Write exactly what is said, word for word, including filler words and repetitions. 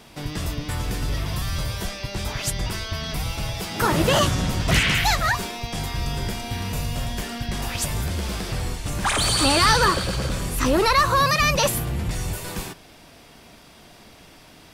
これで狙うはサヨナラホームランです。